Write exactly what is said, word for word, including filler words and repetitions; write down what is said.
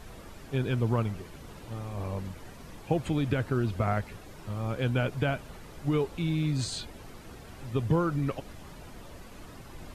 in, in the running game. Um, hopefully Decker is back, uh, and that, that will ease the burden